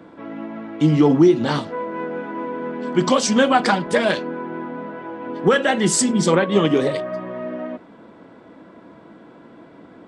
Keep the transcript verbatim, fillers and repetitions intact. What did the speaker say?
in your way now. Because you never can tell whether the sin is already on your head.